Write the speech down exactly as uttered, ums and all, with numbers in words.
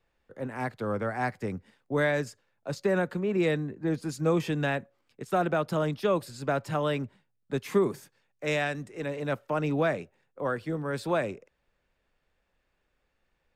an actor or they're acting. Whereas a stand-up comedian, there's this notion that it's not about telling jokes, it's about telling the truth, and in a, in a funny way or a humorous way.